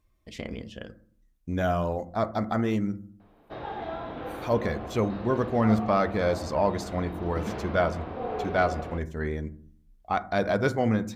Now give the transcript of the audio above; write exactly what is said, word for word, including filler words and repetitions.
a championship. No, I, I mean, okay, so we're recording this podcast. It's August twenty-fourth, two thousand, two thousand twenty-three, and I, at, at this moment in